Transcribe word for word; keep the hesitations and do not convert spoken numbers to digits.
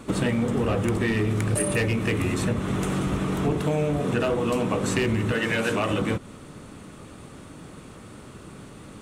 ਸਿੰਘ ਉਹ ਰਾਜੂ के चैकिंग ते गई सी उतों जो बक्से मीटर जिन्हें बाहर लगे